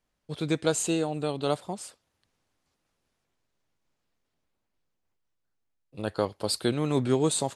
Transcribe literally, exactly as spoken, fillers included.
Pour te déplacer en dehors de la France? D'accord, parce que nous, nos bureaux sont